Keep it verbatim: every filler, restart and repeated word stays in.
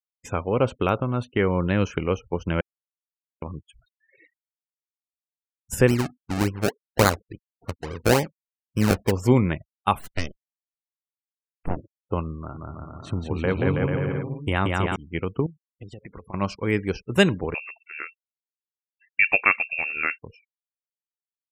Πυθαγόρας, Πλάτωνας και ο νέος φιλόσοφος Νεοέλληνας. Θέλει λίγο κράτη. Από εδώ να το δούνε αυτό που τον συμβουλεύουν οι άνθρωποι γύρω του, γιατί προφανώς ο ίδιος δεν μπορεί.